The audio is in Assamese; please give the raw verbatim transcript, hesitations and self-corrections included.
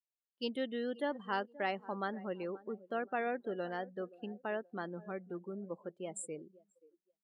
কিন্তু দুয়োটা ভাগ প্ৰায় সমান হলেও উত্তৰ পাৰৰ তুলনাত দক্ষিণ পাৰত মানুহৰ দুগুণ বসতি আছিল।